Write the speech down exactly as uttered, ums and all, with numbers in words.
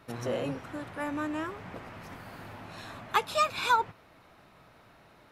to include Grandma now? I can't help